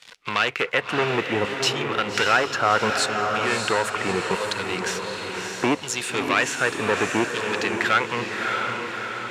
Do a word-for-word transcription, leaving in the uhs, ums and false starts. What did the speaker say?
Maike Ettling mit ihrem Team an drei Tagen zu mobilen Dorfkliniken unterwegs. Beten Sie für Weisheit in der Begegnung mit den Kranken